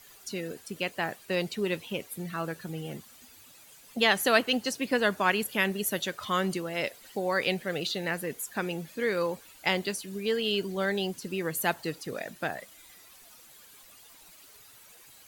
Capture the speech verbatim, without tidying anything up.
to to get that the intuitive hits and how they're coming in. Yeah, so I think just because our bodies can be such a conduit for information as it's coming through, and just really learning to be receptive to it. But